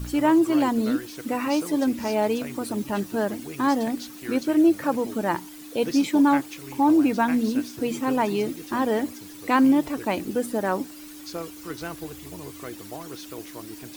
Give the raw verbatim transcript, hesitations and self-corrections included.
चिरां जिल्लानि गाहाय सोलोंथायारि फसंथानफोर आरो बेफोरनि खाबुफोरा एडमिशनाव खम बिबांनि फैसा लायो आरो गाननो थाखाय बोसोराव